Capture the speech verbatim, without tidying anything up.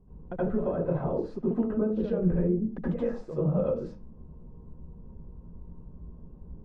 I provide the house, the footmen, the champagne, the guests are hers.